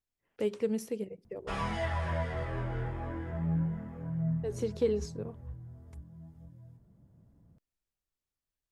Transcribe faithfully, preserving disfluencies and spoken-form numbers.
Beklemesi gerekiyor bence. Ya, sirkeli su.